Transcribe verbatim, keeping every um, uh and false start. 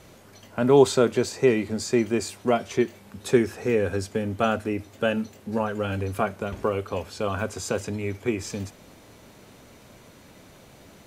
And also just here you can see this ratchet tooth here has been badly bent right round. In fact, that broke off, so I had to set a new piece into